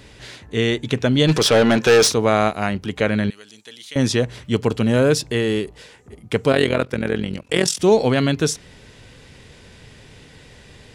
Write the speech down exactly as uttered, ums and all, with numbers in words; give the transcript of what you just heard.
Eh, y que también, pues obviamente esto va a implicar en el nivel de inteligencia y oportunidades eh, que pueda llegar a tener el niño. Esto, obviamente, es